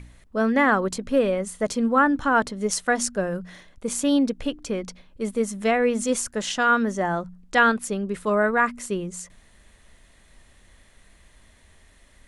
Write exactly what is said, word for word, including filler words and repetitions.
Well, now it appears that in one part of this fresco, the scene depicted is this very Ziska Charmazel dancing before Araxes.